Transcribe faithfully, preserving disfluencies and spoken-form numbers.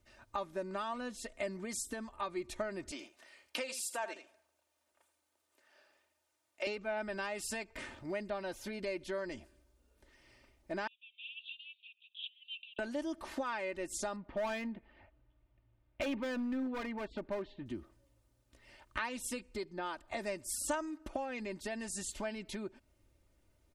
of the knowledge and wisdom of eternity. Case study. Abraham and Isaac went on a three-day journey. And I was a little quiet at some point. Abraham knew what he was supposed to do. Isaac did not. And at some point in Genesis twenty-two,